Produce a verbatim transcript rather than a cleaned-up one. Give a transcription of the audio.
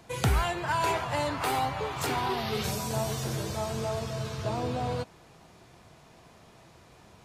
I'm up and all the time. Low, low, low, low, low.